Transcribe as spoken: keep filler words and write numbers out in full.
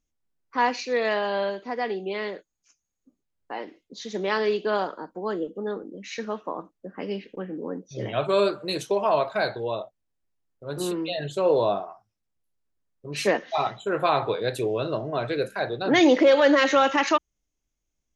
它是它在里面，反是什么样的一个啊？不过也不能是和否，还可以问什么问题嘞？你要说那个绰号太多了，什么青面兽啊，什么是赤发鬼啊、九纹龙啊，这个太多。那那你可以问他说，他说